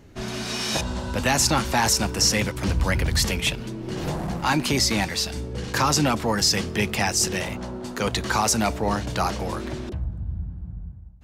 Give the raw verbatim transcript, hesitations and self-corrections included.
But that's not fast enough to save it from the brink of extinction. I'm Casey Anderson. Cause an uproar to save big cats today. Go to cause an uproar dot org.